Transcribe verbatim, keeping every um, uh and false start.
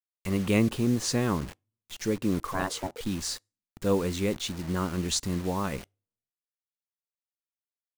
And again came the sound, striking across her peace, though as yet she did not understand why.